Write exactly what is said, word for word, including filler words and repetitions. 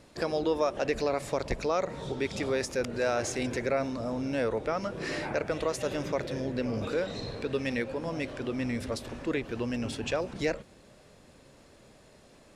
Că Moldova a declarat foarte clar, obiectivul este de a se integra în Uniunea Europeană, iar pentru asta avem foarte mult de muncă pe domeniul economic, pe domeniul infrastructurii, pe domeniul social. Iar